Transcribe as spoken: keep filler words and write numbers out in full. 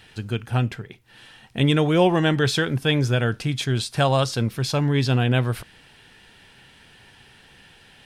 It's a good country. And, you know, we all remember certain things that our teachers tell us, and for some reason I never